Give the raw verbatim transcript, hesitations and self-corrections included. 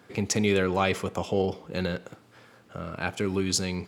continue their life with a hole in it uh, after losing